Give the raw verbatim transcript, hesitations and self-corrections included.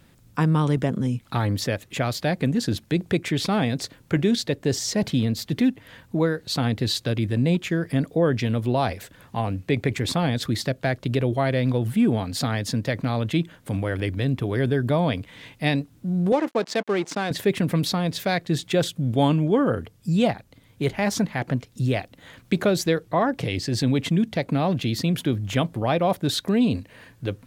I'm Molly Bentley. I'm Seth Shostak, and this is Big Picture Science, produced at the SETI Institute, where scientists study the nature and origin of life. On Big Picture Science, we step back to get a wide-angle view on science and technology, from where they've been to where they're going. And what if what separates science fiction from science fact is just one word, yet? It hasn't happened yet, because there are cases in which new technology seems to have jumped right off the screen. The